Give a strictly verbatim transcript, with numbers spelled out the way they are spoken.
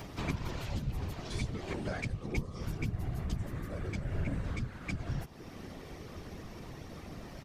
Just looking back at the world.